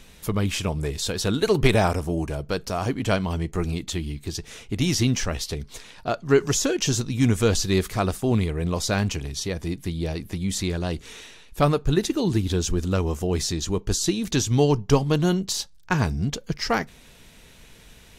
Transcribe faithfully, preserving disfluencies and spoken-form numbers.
information on this, so it's a little bit out of order, but I hope you don't mind me bringing it to you because it is interesting. Uh, re researchers at the University of California in Los Angeles, yeah, the the, uh, the U C L A, found that political leaders with lower voices were perceived as more dominant and attractive.